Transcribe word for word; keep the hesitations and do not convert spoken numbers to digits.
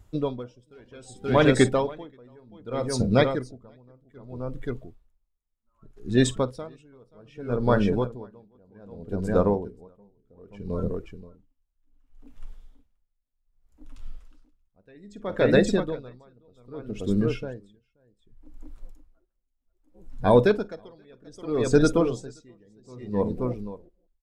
Дом большой строить. Сейчас строить. Маленькой сейчас толпой пойдем драться. На кирку. Кому надо, кому надо кирку. Здесь пацан живет. Вообще нормальный. Вот вот дом прям рядом. Прям здоровый. Короче, ноль, короче, ноль. Отойдите пока. Дайте я дом нормально построю, что мешаете. А вот это, к которому я пристроился, это тоже соседи. Они тоже норм.